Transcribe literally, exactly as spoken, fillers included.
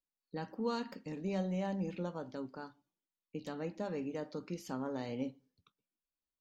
Lakuak erdialdean irla bat dauka, eta baita begiratoki zabala ere.